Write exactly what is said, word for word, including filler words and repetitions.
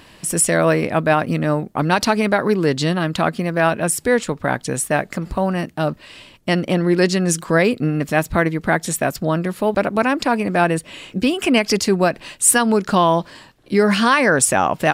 necessarily about, you know, I'm not talking about religion. I'm talking about a spiritual practice, that component of, and, and religion is great. And if that's part of your practice, that's wonderful. But what I'm talking about is being connected to what some would call your higher self, that